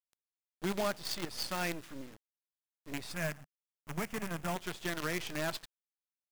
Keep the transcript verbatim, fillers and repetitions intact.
We want to see a sign from you. And he said, the wicked and adulterous generation asks